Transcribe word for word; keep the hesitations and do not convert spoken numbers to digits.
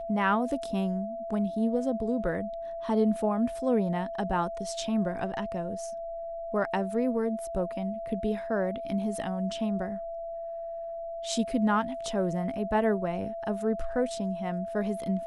Now the king, when he was a bluebird, had informed Florina about this chamber of echoes, where every word spoken could be heard in his own chamber. She could not have chosen a better way of reproaching him for his infidelity.